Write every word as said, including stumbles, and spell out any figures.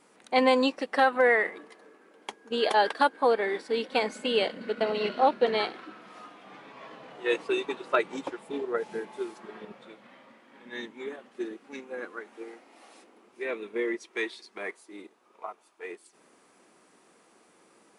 And then you could cover the uh, cup holder so you can't see it. But then when you open it... Yeah, so you can just like eat your food right there too. And then you have to clean that right there. We have a very spacious back seat. A lot of space.